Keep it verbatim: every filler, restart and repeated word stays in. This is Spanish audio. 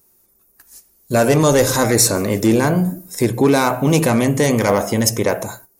La demo de Harrison y Dylan circula únicamente en grabaciones pirata.